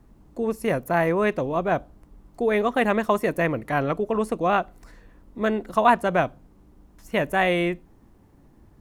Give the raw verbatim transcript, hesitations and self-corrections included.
กูเสียใจเว้ยแต่ว่าแบบกูเองก็เคยทำให้เขาเสียใจเหมือนกันแล้วกูก็รู้สึกว่ามันเขาอาจจะแบบเสียใจ